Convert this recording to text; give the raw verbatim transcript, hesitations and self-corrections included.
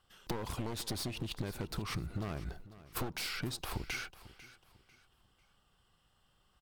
Doch lässt es sich nicht mehr vertuschen, nein, futsch ist futsch.